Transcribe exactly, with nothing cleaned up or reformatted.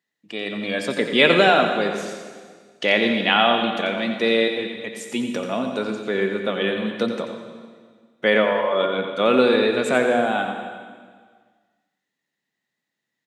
Que el universo que pierda, pues queda eliminado, literalmente extinto, ¿no? Entonces, pues eso también es muy tonto. Pero todo lo de esa saga